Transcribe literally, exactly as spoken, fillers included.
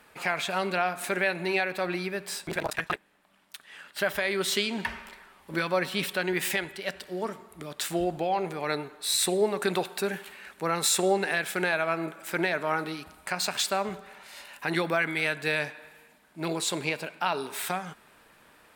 kanske andra förväntningar av livet. Träffade jag Josin och vi har varit gifta nu i femtioett år. Vi har två barn, vi har en son och en dotter. Vår son är för närvarande, för närvarande i Kazakstan. Han jobbar med något som heter Alfa.